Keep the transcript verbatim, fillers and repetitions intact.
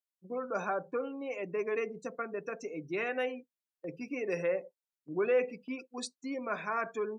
ngulɗo haa tolni e degereji capanɗe tati e jeenayi e kikiiɗe hee, nguleeki kii ustiima haa tolni